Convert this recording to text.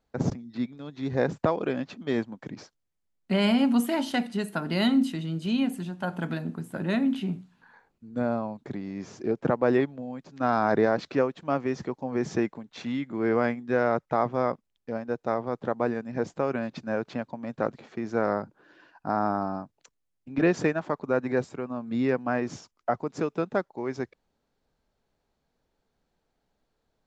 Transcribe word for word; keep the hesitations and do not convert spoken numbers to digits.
assim, digno de restaurante mesmo, Cris. É, você é chefe de restaurante hoje em dia? Você já está trabalhando com restaurante? Não, Cris, eu trabalhei muito na área. Acho que a última vez que eu conversei contigo, eu ainda estava eu ainda estava trabalhando em restaurante, né? Eu tinha comentado que fiz a, a... Ingressei na faculdade de gastronomia, mas aconteceu tanta coisa